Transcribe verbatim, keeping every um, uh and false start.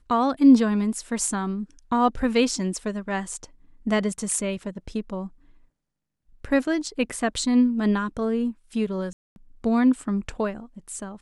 All enjoyments for some, all privations for the rest, that is to say, for the people. Privilege, exception, monopoly, feudalism, born from toil itself.